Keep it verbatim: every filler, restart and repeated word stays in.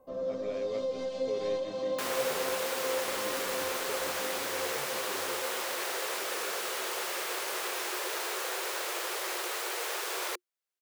Ablaye Wade koreju ndi